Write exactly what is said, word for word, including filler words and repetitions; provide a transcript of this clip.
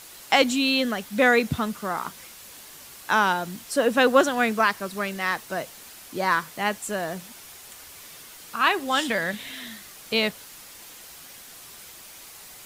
edgy and like very punk rock. Um, so if I wasn't wearing black, I was wearing that. But yeah, that's a. Uh... I wonder if